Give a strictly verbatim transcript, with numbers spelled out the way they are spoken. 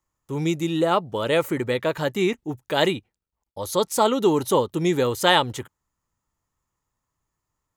तुमी दिल्ल्या बऱ्या फीडबॅकाखातीर उपकारी. असोच चालू दवरचो तुमी वेवसाय आमचे